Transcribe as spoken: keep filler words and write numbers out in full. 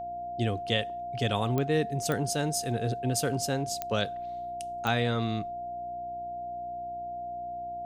you know, get get on with it in certain sense, in a, in a certain sense. But I um